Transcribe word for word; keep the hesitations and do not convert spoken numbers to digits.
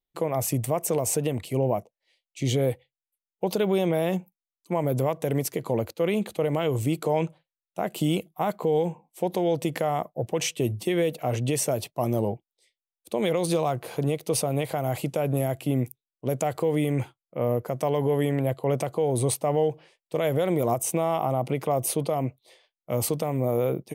asi dva celé sedem kilowattov. Čiže potrebujeme, tu máme dva termické kolektory, ktoré majú výkon taký ako fotovoltika o počte deväť až desať panelov. V tom je rozdiel, ak niekto sa nechá nachytať nejakým letákovým, katalógovým, nejakou letákovou zostavou, ktorá je veľmi lacná a napríklad sú tam, sú tam